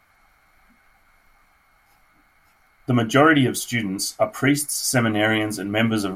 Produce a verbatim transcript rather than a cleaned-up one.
The majority of students are priests, seminarians, and members of